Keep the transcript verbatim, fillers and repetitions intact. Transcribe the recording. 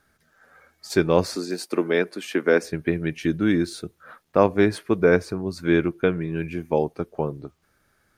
Se nossos instrumentos tivessem permitido isso, talvez pudéssemos ver o caminho de volta quando